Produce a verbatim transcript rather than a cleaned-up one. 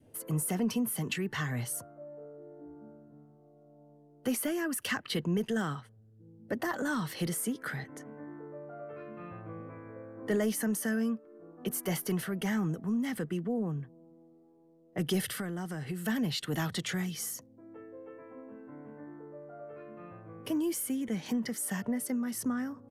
in seventeenth century Paris. They say I was captured mid-laugh, but that laugh hid a secret. The lace I'm sewing, it's destined for a gown that will never be worn. A gift for a lover who vanished without a trace. Can you see the hint of sadness in my smile?